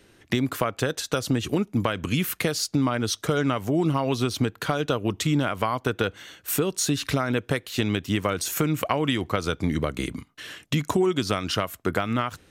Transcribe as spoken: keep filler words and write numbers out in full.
Dem Quartett, das mich unten bei Briefkästen meines Kölner Wohnhauses mit kalter Routine erwartete, vierzig kleine Päckchen mit jeweils fünf Audiokassetten übergeben. Die Kohlgesandtschaft begann nach